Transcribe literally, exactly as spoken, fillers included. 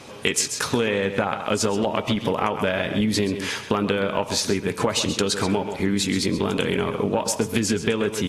It's clear that there's a lot of people out there using Blender. Obviously, the question does come up: who's using Blender? You know, what's the visibility